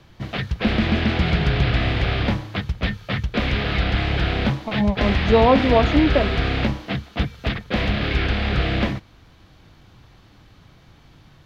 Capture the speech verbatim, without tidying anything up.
George Washington.